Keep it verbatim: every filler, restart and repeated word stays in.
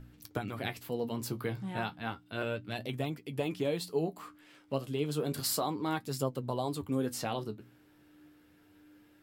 Ik ben nog echt volop aan het zoeken. Ja. Ja, ja. Uh, ik, denk, ik denk juist ook, wat het leven zo interessant maakt, is dat de balans ook nooit hetzelfde